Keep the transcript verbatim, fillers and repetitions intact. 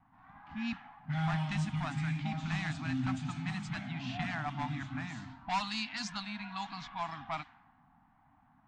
key participants or key players when it comes to minutes that you share among your players. Paulie is the leading local scorer para